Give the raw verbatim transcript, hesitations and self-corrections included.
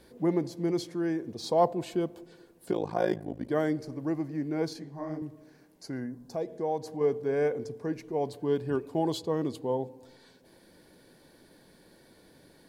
women's ministry and discipleship. Phil Haig will be going to the Riverview Nursing Home to take God's word there and to preach God's word here at Cornerstone as well.